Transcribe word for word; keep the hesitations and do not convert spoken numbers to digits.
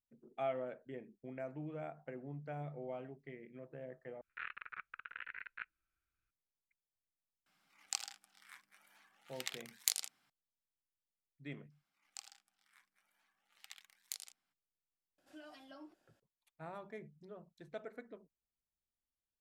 Ahora, bien, una duda, pregunta o algo que no te haya quedado. Ok. Dime. Ah, ok. No, está perfecto.